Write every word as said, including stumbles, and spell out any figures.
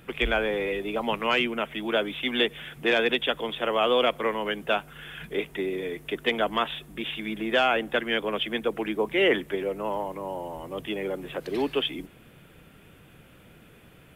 porque en la de, digamos, no hay una figura visible de la derecha conservadora pro noventa este, que tenga más visibilidad en términos de conocimiento público que él, pero no, no, no tiene grandes atributos y